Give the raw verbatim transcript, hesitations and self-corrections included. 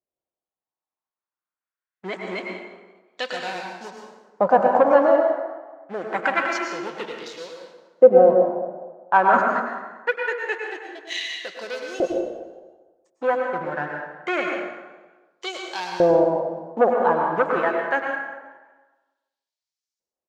ねね。だから、も分かった、これはね、もう馬鹿馬鹿しいと思ってるでしょ。でも、あの、これに付き合ってもらって、で、あの、もう、あの、よくやった